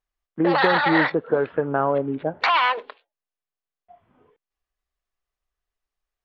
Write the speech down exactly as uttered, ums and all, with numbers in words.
Please don't use the cursor now, Anita.